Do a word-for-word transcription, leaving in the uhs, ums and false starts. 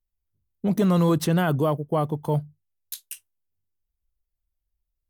Nwoke nọ n'oche na-agụ akwụkwọ akụkọ.